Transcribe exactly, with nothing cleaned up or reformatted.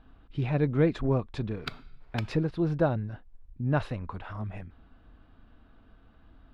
He had a great work to do, and till it was done, nothing could harm him.